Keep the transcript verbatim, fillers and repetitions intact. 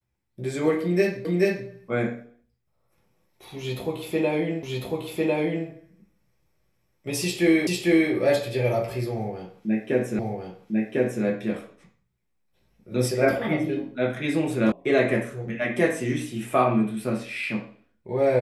De The Walking Dead? Walking Dead? Ouais. Pff, J'ai trop kiffé la une, j'ai trop kiffé la une. Mais si je te, si je te, ouais, je te dirais la prison en vrai. La quatre c'est la... En vrai. La quatre c'est la pire. Non, c'est la La trois la prison. prison. La prison, c'est la... Et la quatre. Mais la quatre c'est juste, ils farment tout ça, c'est chiant. Ouais,